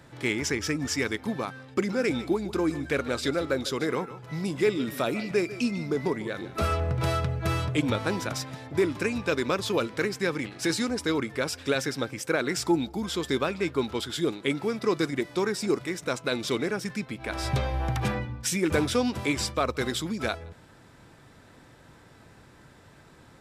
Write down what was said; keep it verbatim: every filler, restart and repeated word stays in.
que es esencia de Cuba. Primer encuentro internacional danzonero, Miguel Failde In Memoriam. En Matanzas, del treinta de marzo al tres de abril. Sesiones teóricas, clases magistrales, concursos de baile y composición, encuentro de directores y orquestas danzoneras y típicas. Si el danzón es parte de su vida,